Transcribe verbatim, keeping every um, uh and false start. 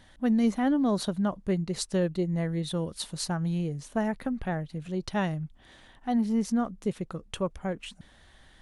When these animals have not been disturbed in their resorts for some years, they are comparatively tame, and it is not difficult to approach them.